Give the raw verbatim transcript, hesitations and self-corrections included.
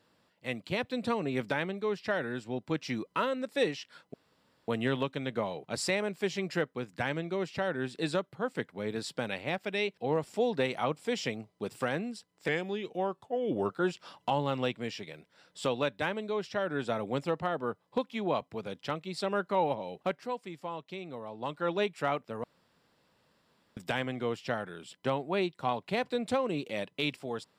And Captain Tony of Diamond Ghost Charters will put you on the fish when you're looking to go. A salmon fishing trip with Diamond Ghost Charters is a perfect way to spend a half a day or a full day out fishing with friends, family, or co-workers all on Lake Michigan. So let Diamond Ghost Charters out of Winthrop Harbor hook you up with a chunky summer coho, a trophy fall king, or a lunker lake trout. They're with Diamond Ghost Charters. Don't wait. Call Captain Tony at eight four